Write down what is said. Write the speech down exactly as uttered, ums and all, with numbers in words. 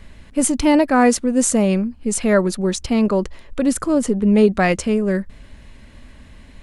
His satanic eyes were the same, his hair was worse tangled, but his clothes had been made by a tailor.